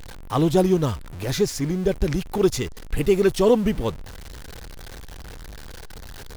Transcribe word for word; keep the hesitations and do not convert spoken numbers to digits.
আলো জ্বালিও না, গ্যাসের সিলিন্ডারটা লিক করেছে, ফেটে গেলে চরম বিপদ।